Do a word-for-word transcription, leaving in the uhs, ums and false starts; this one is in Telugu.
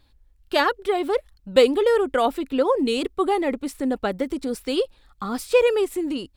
క్యాబ్ డ్రైవర్ బెంగళూరు ట్రాఫిక్లో నేర్పుగా నడిపిస్తున్న పద్ధతి చూస్తే ఆశ్చర్యమేసింది.